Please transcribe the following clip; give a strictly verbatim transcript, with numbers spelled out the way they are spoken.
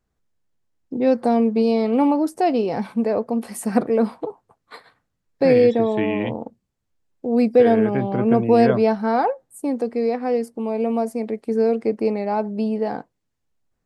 Yo también, no me gustaría, debo confesarlo, Sí, sí, sí. pero, uy, pero Chévere, no, no poder entretenido. viajar, siento que viajar es como de lo más enriquecedor que tiene la vida.